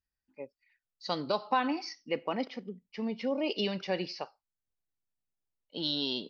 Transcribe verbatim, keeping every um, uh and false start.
que son dos panes, le pones chu- chimichurri y un chorizo. Y